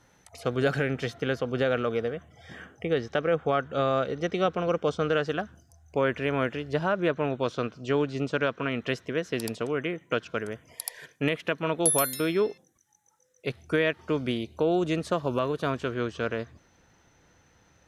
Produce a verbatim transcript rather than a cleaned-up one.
सब जगह इंटरेस्ट थिले सब जगह लगेदेवे ठीक अच्छे। तापर व्हाट जी आपंकर पसंद आसला पोएट्री मोएट्री जहाँ भी आपको पसंद जो जिनस आप इंटरेस्ट थे से जिनस को ये टच करेंगे। नेक्स्ट आपन को what do you acquire to be कौ जिनस हवा को चाहूँ फ्यूचर